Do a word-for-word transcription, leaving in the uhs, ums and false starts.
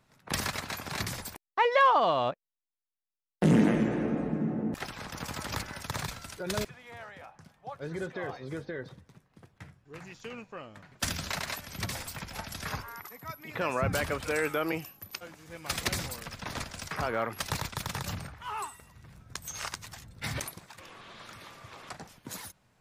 Hello! Let's get upstairs. Let's get upstairs. Where's he shooting from? You come right back upstairs, dummy. I just hit my claymore. I got him.